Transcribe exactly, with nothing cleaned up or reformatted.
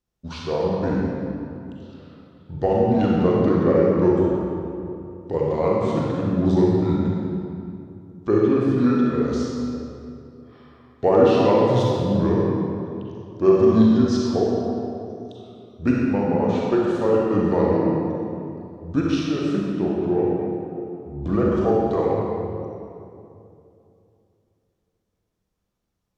Buchstaben B. Bambi im Land der Geigenböcke. Bananenfick in Mosambik. Battlefield S. Bei Schlafes Bruder. Beverly Hills Cop. Big Mama Speckfight in Wallung. Bitch der Fick-Doktor. Black Hawk Down.